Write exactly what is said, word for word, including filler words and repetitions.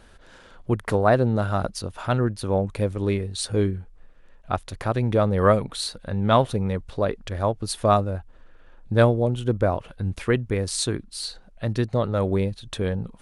would gladden the hearts of hundreds of old cavaliers who, after cutting down their oaks and melting their plate to help his father, now wandered about in threadbare suits and did not know where to turn